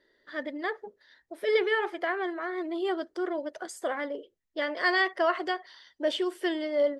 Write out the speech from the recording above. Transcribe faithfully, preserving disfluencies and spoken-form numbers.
هذا النفس. وفي اللي بيعرف يتعامل معاها ان هي بتضره وبتأثر عليه. يعني انا كواحدة بشوف ال-